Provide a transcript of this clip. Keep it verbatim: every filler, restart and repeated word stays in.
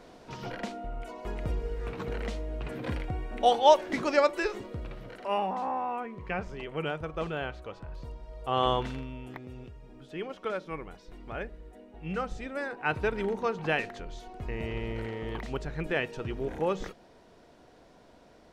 ¡Ojo! ¡Cinco diamantes! ¡Oh! Casi. Bueno, he acertado una de las cosas. Um, seguimos con las normas, ¿vale? No sirve hacer dibujos ya hechos. Eh, mucha gente ha hecho dibujos